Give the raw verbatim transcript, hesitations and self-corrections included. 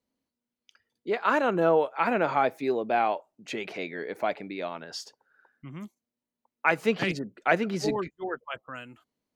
Yeah, I don't know. I don't know how I feel about Jake Hager, if I can be honest. Mm-hmm. I think hey, he's. A, I think he's. A, George, my friend.